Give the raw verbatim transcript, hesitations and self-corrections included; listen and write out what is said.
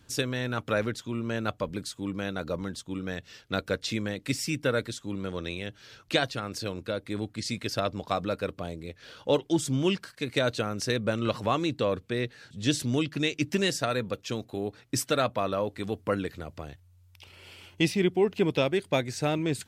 से में ना प्राइवेट स्कूल में, ना पब्लिक स्कूल में, ना गवर्नमेंट स्कूल में, ना कच्ची में, किसी तरह के स्कूल में वो नहीं है। क्या चांस है उनका कि वो किसी के साथ मुकाबला कर पाएंगे? और उस मुल्क के क्या चांस है बैनुल-अक़वामी तौर पे, जिस मुल्क ने इतने सारे बच्चों को इस तरह पाला हो कि वो पढ़ लिख ना पाएं? इसी रिपोर्ट के मुताबिक पाकिस्तान में